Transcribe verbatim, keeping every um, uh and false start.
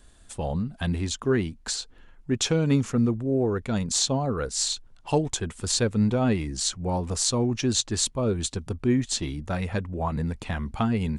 Xenophon and his Greeks, returning from the war against Cyrus, halted for seven days while the soldiers disposed of the booty they had won in the campaign.